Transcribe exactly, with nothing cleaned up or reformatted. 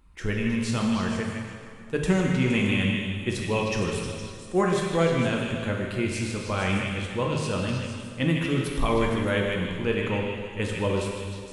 Trading in some market. The term dealing in is well chosen, for it is broad enough to cover cases of buying as well as selling, and includes power derived from political as well as